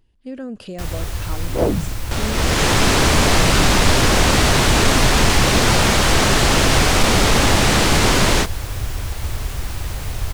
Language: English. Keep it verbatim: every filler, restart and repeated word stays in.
You don't care about politics.